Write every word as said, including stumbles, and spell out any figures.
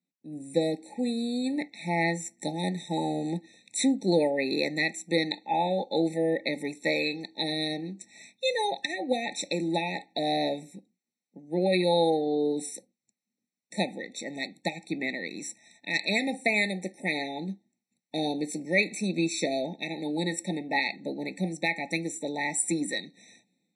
the queen has gone home to glory, and that's been all over everything. Um, you know, I watch a lot of royals coverage and like documentaries. I am a fan of The Crown. Um, it's a great T V show. I don't know when it's coming back, but when it comes back, I think it's the last season.